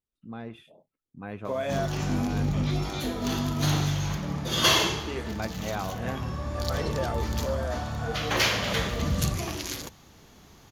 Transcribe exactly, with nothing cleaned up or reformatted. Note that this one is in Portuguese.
mais, mais jogos. Qual é a... mais real, né? É mais real. Qual é a...